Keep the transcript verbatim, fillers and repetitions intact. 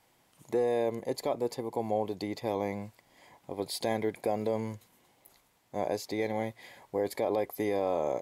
The, it's got the typical molded detailing of a standard Gundam uh, S D anyway, where it's got like the uh,